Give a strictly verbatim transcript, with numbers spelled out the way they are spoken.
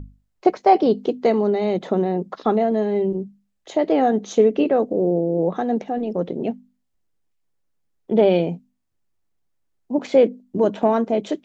특색이 있기 때문에 저는 가면은 최대한 즐기려고 하는 편이거든요. 네. 혹시 뭐 저한테